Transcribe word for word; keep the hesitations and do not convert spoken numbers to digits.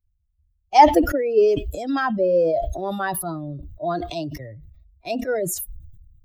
at the crib, in my bed, on my phone, on Anchor. Anchor is